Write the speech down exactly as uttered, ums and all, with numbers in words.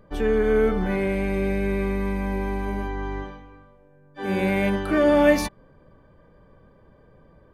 to me. In Christ